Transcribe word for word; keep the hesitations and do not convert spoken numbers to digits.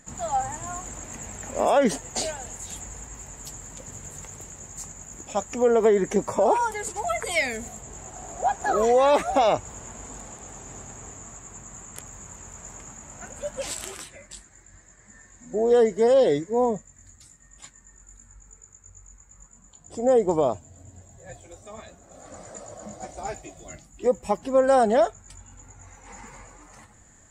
아이, 바퀴벌레가 이렇게 커? Oh, there's more there. What the 우와. hell? I'm taking a picture. 뭐야 이게? 이거 준아 이거 봐. Yeah, I should have saw it. I saw it before. 이거 바퀴벌레 아니야?